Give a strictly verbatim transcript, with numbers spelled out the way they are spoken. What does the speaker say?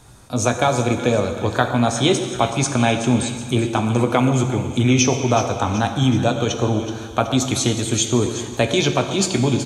заказы в ритейлы. Вот как у нас есть подписка на iTunes, или там на вэ ка-музыку, или еще куда-то там на иви точка ру, подписки все эти существуют. Такие же подписки будут